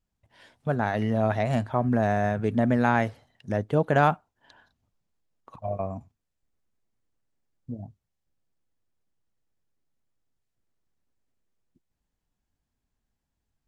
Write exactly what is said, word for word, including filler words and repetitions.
với lại ờ, hãng hàng không là Vietnam Airlines là chốt cái đó. Còn dạ.